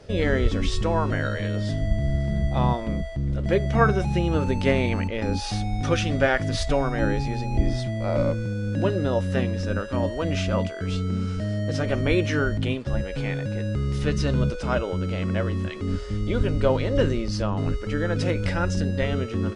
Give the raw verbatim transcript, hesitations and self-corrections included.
areas are storm areas. Um, a big part of the theme of the game is pushing back the storm areas using these uh, windmill things that are called wind shelters. It's like a major gameplay mechanic. It fits in with the title of the game and everything. You can go into these zones, but you're going to take constant damage in the